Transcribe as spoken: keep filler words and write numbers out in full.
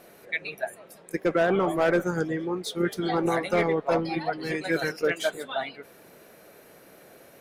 The Cabral Lombard is a honeymoon suites is one of the hotel major attractions.